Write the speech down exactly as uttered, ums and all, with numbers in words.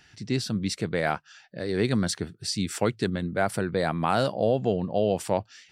Det er det, som vi skal være, jeg ved ikke, om man skal sige frygte, men i hvert fald være meget overvågen over for,